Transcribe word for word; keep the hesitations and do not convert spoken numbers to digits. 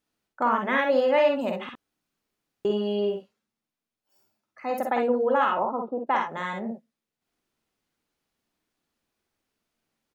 ก่อนหน้านี้ก็ยังเห็นดีใครจะไปรู้ล่ะว่าเขาคิดแบบนั้น